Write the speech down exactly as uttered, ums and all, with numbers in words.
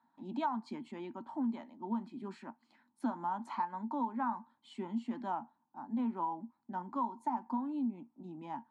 一定要解决一个痛点的一个问题，就是怎么才能够让玄学的呃内容能够在公益里里面